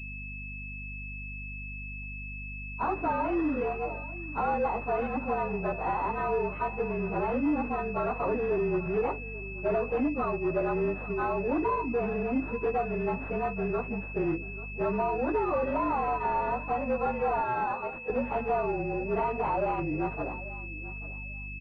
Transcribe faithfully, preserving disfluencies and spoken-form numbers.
اه سؤال يعني. اه لا سؤال مثلا ببقى انا وحد من زمايلي مثلا بروح اقول للمديرة، ده لو كانت موجودة، لو مش موجودة بنمشي كده من نفسنا بنروح نشتري، لو موجودة بقول لها خلي بره هشتري حاجة ونراجع يعني مثلا.